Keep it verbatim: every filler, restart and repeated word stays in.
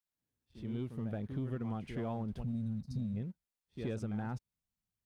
She moved from Vancouver to Montreal in twenty nineteen. She has a master's